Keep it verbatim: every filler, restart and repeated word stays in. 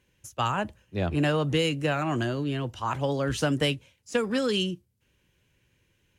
spot, yeah. you know, a big, I don't know, you know, pothole or something. So really,